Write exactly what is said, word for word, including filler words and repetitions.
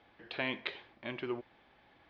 tank into the